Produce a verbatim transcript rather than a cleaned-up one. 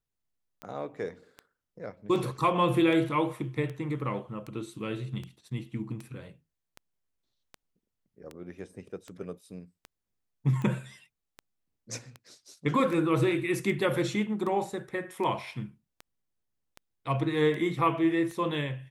Ah, okay. Ja, nicht Gut, schlecht. kann man vielleicht auch für Petting gebrauchen, aber das weiß ich nicht. Das ist nicht jugendfrei. Ja, würde ich jetzt nicht dazu benutzen. Ja gut, also es gibt ja verschiedene große P E T-Flaschen. Aber äh, ich habe jetzt so eine